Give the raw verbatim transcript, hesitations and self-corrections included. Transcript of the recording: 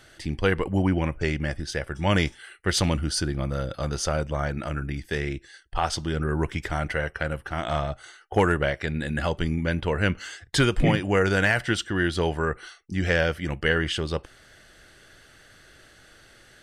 team player, but will we want to pay Matthew Stafford money for someone who's sitting on the on the sideline underneath a possibly under a rookie contract kind of uh, quarterback and, and helping mentor him to the point where then after his career is over, you have, you know, Barry shows up